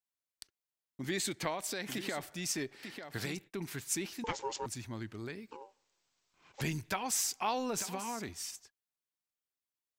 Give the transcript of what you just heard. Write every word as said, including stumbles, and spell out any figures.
Und willst du tatsächlich auf diese Rettung verzichten? Das muss man sich mal überlegen. Wenn das alles wahr ist,